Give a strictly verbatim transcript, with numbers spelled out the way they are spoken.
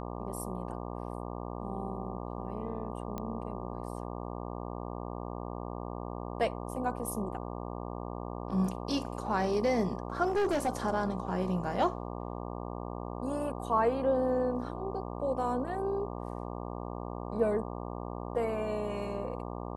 알겠습니다. 어, 과일 좋은 게 뭐가 있을까? 네, 생각했습니다. 음, 이 과일은 한국에서 자라는 과일인가요? 이 과일은 한국보다는 열대